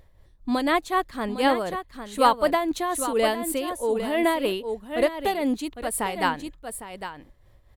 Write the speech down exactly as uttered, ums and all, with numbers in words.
मनाच्या खांद्यावर श्वापदांच्या सुळ्यांचे ओघळणारे रक्तरंजित पसायदान